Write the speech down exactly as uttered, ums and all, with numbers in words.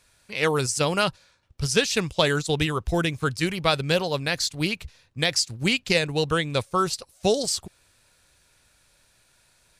Arizona. Position players will be reporting for duty by the middle of next week. Next weekend will bring the first full squad.